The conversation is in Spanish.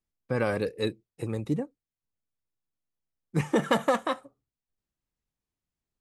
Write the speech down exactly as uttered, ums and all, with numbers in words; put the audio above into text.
Pero a ver, ¿es, es mentira?